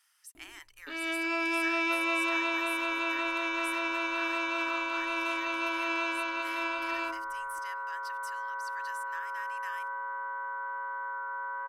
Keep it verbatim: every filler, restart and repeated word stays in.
and irresistible desserts. Start by saving thirty-three percent with Prime Little Body Candy Candles. Then get a fifteen stem bunch of tulips for just nine ninety-nine.